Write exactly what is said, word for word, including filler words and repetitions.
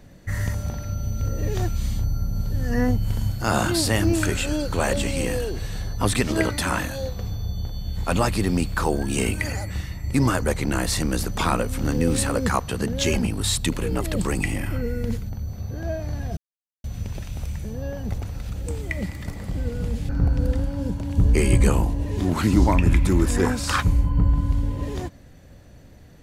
Ah, Sam Fisher. Glad you're here. I was getting a little tired. I'd like you to meet Cole Yeager. You might recognize him as the pilot from the news helicopter that Jamie was stupid enough to bring here. Here you go. What do you want me to do with this?